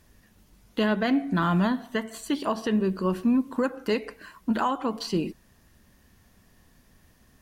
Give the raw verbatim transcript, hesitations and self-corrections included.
Der Bandname setzt sich aus den Begriffen Cryptic und Autopsy.